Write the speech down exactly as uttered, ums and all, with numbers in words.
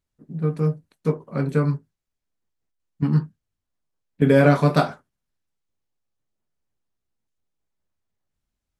Itu tuh, tuh Oncom. Mm-mm. Di daerah kota.